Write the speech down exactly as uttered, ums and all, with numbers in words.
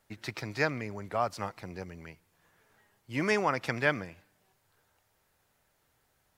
to condemn me when God's not condemning me. You may want to condemn me.